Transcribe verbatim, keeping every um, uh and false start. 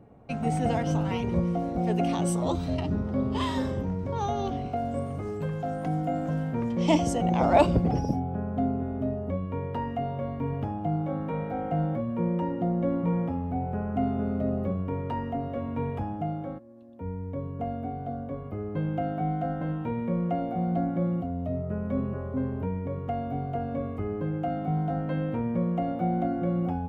This is our sign for the castle. Oh. It's an arrow.